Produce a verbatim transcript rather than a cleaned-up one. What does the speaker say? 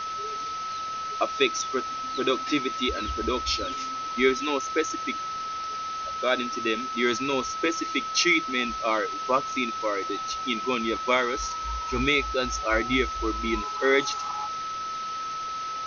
affects pro productivity and production. There is no specific, according to them, there is no specific treatment or vaccine for the chikungunya virus. Jamaicans are therefore being urged